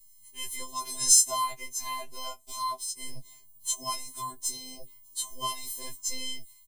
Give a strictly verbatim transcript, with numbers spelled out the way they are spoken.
If you look at this stock, it's had the pops in twenty thirteen, twenty fifteen,